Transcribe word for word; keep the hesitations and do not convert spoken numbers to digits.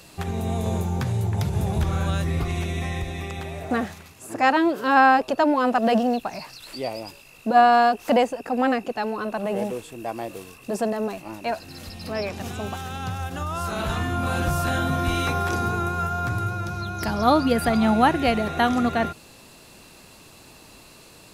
Nah, sekarang uh, kita mau antar daging nih Pak ya? Iya, ya. Ba ke desa, kemana kita mau antar daging? Ke Dusun Damai dulu. Dusun Damai. Ah, yuk, lagi kita sumpah. Kalau biasanya warga datang menukar